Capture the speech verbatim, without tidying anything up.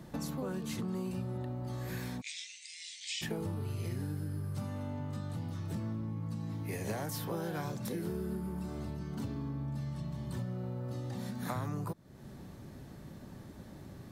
That's what you need. Show you. Yeah, that's what I'll do. I'm going